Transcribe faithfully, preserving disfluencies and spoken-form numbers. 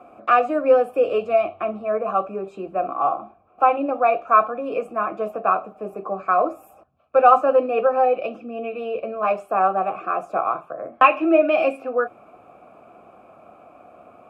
As your real estate agent, I'm here to help you achieve them all. Finding the right property is not just about the physical house, but also the neighborhood and community and lifestyle that it has to offer. My commitment is to work